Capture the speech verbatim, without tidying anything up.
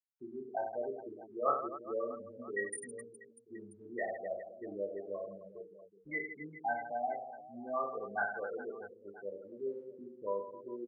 یک اثر بسیار بسیار مهم به اسم جمهوری ادب به یادگار مونده. توی این اثر میاد مسائل اقتصادی رو توی چارچوب